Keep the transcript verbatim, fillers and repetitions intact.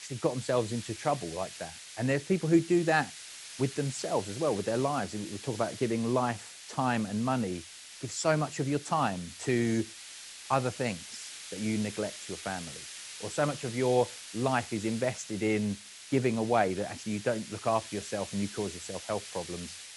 they've got themselves into trouble like that. And there's people who do that with themselves as well, with their lives. We talk about giving life, time and money. Give so much of your time to other things that you neglect your family, or so much of your life is invested in giving away that actually you don't look after yourself and you cause yourself health problems